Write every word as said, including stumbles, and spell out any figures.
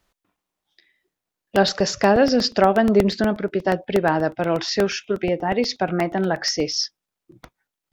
Les cascades es troben dins d'una propietat privada però els seus propietaris permeten l'accés.